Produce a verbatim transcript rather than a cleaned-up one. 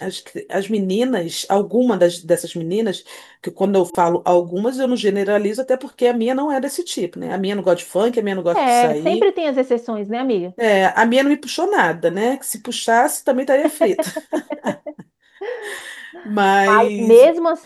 As, as meninas, alguma das, dessas meninas, que quando eu falo algumas, eu não generalizo, até porque a minha não é desse tipo, né? A minha não gosta de funk, a minha não gosta de É, sair. sempre tem as exceções, né, amiga? É, a minha não me puxou nada, né? Que se puxasse, também estaria frita. Mas Mas mesmo